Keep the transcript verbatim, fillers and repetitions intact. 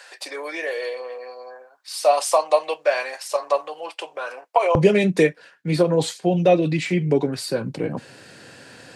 e ti devo dire sta, sta andando bene, sta andando molto bene. Poi ovviamente mi sono sfondato di cibo come sempre.